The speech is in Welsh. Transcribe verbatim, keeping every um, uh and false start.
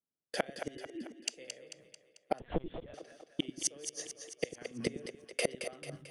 Caerhun, Cew, Arhwyddiad, Ieithoedd, Ehangdir, Caerwan,